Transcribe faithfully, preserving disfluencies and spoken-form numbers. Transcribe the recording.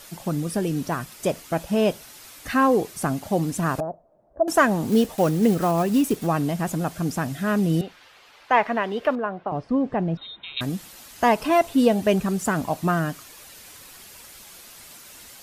คนมุสลิมจากเจ็ดประเทศเข้าสังคมสหรัฐคำสั่งมีผลหนึ่งร้อยยี่สิบวันนะคะสำหรับคำสั่งห้ามนี้แต่ขณะนี้กำลังต่อสู้กันในศาลแต่แค่เพียงเป็นคำสั่งออกมา